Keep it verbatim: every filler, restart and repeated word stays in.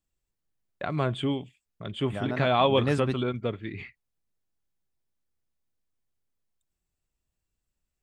يا عم هنشوف. هنشوف يعني فليك انا هيعوض خسارة بنسبه الانتر فيه.